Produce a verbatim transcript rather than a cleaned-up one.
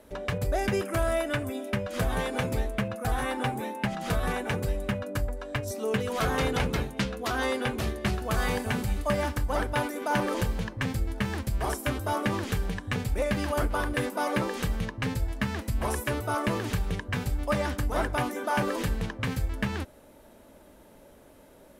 Baby, grind on me, grind on me, grind on me, grind on me. Slowly whine on me, whine on me, whine on me. Oh yeah, one pound the balloon, bust the balloon. Baby, one pound the balloon, bust the balloon. Oh yeah, one pound the balloon.